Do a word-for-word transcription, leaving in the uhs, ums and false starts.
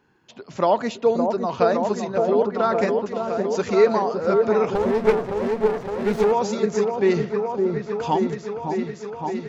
Fragestunde nach einem von seinen Vorträgen hat sich jemand jemand erkundigt, wieso sie jetzt bei Kampf